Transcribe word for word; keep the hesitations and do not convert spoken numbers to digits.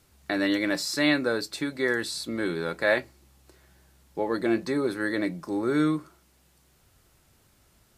And then you're going to sand those two gears smooth, okay? What we're going to do is we're going to glue